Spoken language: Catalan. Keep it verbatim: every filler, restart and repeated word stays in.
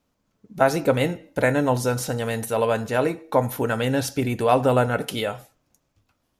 Bàsicament, prenen els ensenyaments de l'Evangeli com fonament espiritual de l'anarquia.